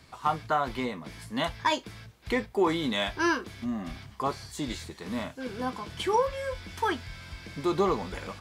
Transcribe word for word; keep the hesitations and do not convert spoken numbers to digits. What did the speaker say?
ハンターゲーマーですね。はい。結構いいね。うん。うん。がっちりしててね。うん、なんか恐竜っぽい。ドドラゴンだよ。